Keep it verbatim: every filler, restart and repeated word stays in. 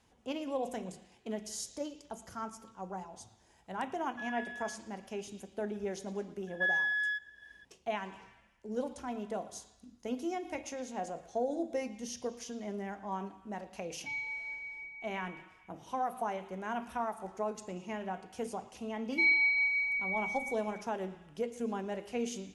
Any little thing was in a state of constant arousal. And I've been on antidepressant medication for thirty years and I wouldn't be here without it. And little tiny dose. Thinking in Pictures has a whole big description in there on medication. And I'm horrified at the amount of powerful drugs being handed out to kids like candy. I want to, hopefully I want to try to get through my medication